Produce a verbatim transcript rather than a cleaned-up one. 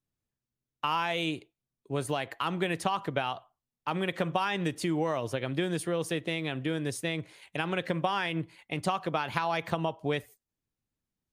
I was like, I'm going to talk about, I'm going to combine the two worlds. Like I'm doing this real estate thing, I'm doing this thing, and I'm going to combine and talk about how I come up with